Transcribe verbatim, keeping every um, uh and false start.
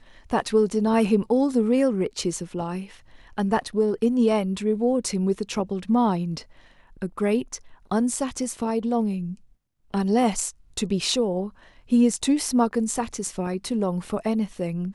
that will deny him all the real riches of life, and that will in the end reward him with a troubled mind, a great, unsatisfied longing, unless, to be sure, he is too smug and satisfied to long for anything.